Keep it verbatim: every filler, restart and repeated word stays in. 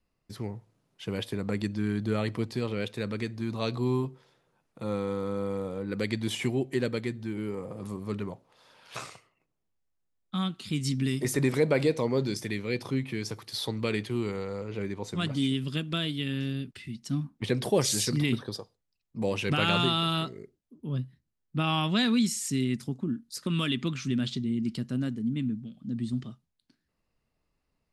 C'est tout, hein. J'avais acheté la baguette de, de Harry Potter, j'avais acheté la baguette de Drago, euh, la baguette de Suro et la baguette de euh, Vo- Voldemort. Incrédible. Et c'était des vraies baguettes en mode, c'était des vrais trucs, euh, ça coûtait soixante balles et tout, euh, j'avais dépensé Ouais, max. des vrais bails. euh, Putain. Mais j'aime trop, j'aime trop les trucs Stylé. comme ça. Bon, j'avais pas gardé parce Bah. que. Ouais. Bah, ouais, oui, c'est trop cool. C'est comme moi à l'époque, je voulais m'acheter des, des katanas d'animé, mais bon, n'abusons pas.